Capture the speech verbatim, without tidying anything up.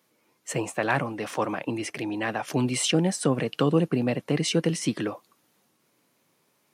Se instalaron de forma indiscriminada fundiciones sobre todo el primer tercio del siglo.